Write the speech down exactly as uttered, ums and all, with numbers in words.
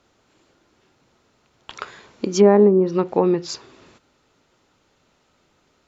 идеальный незнакомец